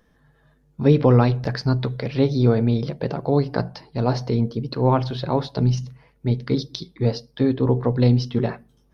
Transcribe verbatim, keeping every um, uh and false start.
Võib-olla aitaks natuke Reggio Emilia pedagoogikat ja laste individuaalsuse austamist meid kõiki ühest tööturuprobleemist üle.